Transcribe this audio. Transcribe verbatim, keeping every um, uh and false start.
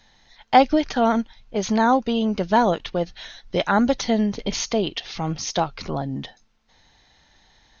Eglinton is now being developed with the Amberton Estate from Stockland.